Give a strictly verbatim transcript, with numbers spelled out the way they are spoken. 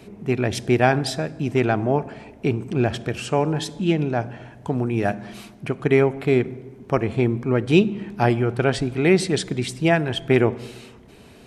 de la esperanza y del amor en las personas y en la comunidad. Yo creo que, por ejemplo, allí hay otras iglesias cristianas, pero